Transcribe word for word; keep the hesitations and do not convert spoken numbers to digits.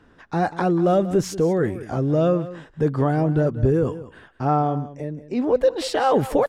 I, I love the story. I love the ground up build. Um, and even within the show, fourth